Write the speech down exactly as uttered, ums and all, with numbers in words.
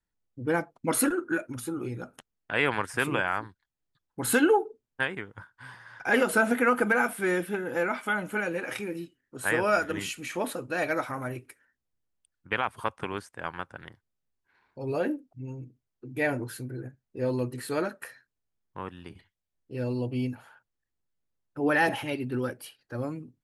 وبيلعب مارسيلو، لا مارسيلو ايه، لا. ايوه مارسيلو مارسيلو. يا عم. مارسيلو. ايوه. ايوه، بس انا فاكر ان هو كان بيلعب في, في راح فعلا الفرقه اللي هي الاخيره دي، بس ايوه في هو ده مدريد. مش مش وسط ده يا جدع، حرام عليك. بيلعب في خط الوسط عامة يعني. والله مم. جامد اقسم بالله. يلا اديك سؤالك. قول لي. يلا بينا. هو لاعب حالي دلوقتي، تمام.